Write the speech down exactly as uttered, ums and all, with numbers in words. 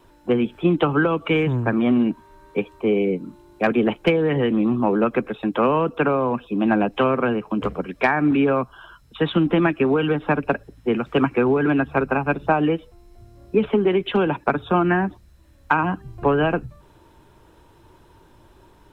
de distintos bloques, mm. también este Gabriela Esteves de mi mismo bloque presentó otro, Jimena Latorre de Juntos por el Cambio. O sea, es un tema que vuelve a ser, tra- de los temas que vuelven a ser transversales, y es el derecho de las personas a poder